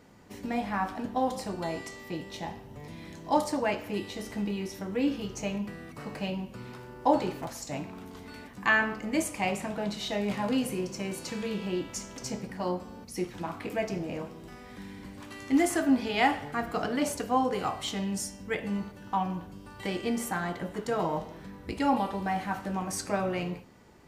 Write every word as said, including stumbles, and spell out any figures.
may have an auto wait feature. Auto wait features can be used for reheating, cooking or defrosting. And in this case I'm going to show you how easy it is to reheat a typical supermarket ready meal. In this oven here I've got a list of all the options written on the inside of the door, but your model may have them on a scrolling